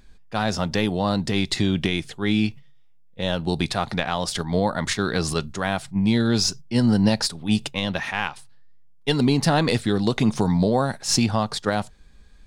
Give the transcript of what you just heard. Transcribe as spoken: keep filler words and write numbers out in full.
guys on day one, day two, day three. And we'll be talking to Alistair more, I'm sure, as the draft nears in the next week and a half. In the meantime, if you're looking for more Seahawks draft